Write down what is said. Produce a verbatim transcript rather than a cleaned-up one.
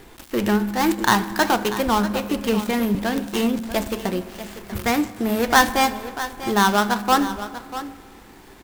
तो फ्रेंड्स आज का टॉपिक है नोटिफिकेशन रिंगटोन चेंज कैसे करें। फ्रेंड्स मेरे पास है लावा का फोन,